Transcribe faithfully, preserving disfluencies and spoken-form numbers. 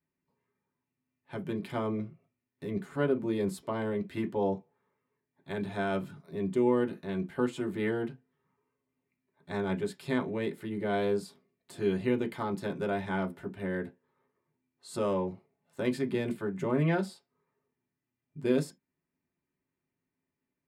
have become incredibly inspiring people and have endured and persevered. And I just can't wait for you guys to hear the content that I have prepared. So thanks again for joining us. This